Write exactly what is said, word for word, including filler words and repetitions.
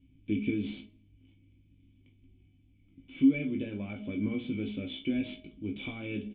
because through everyday life, like most of us are stressed, we're tired,